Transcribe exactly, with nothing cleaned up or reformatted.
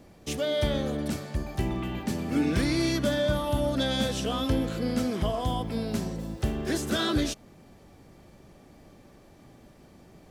Schwert, Liebe ohne Schranken haben, ist dran nicht.